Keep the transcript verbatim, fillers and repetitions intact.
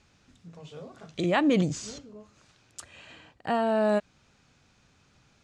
Bonjour. Et Amélie. Bonjour. Euh...